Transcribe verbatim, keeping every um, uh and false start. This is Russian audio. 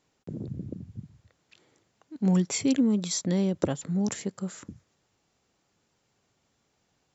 мультфильмы диснея про смурфиков